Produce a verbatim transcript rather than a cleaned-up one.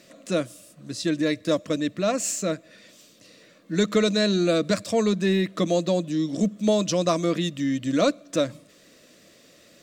Monsieur le directeur, prenez place. Le colonel Bertrand Laudet, commandant du groupement de gendarmerie du, du Lot.